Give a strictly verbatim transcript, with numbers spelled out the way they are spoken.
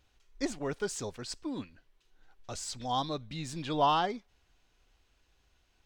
is worth a silver spoon. A swarm of bees in July